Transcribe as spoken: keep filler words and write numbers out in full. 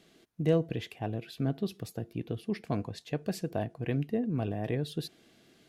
Dėl prieš kelerius metus pastatytos užtvankos čia pasitaiko rimti maliarijos susirgimai.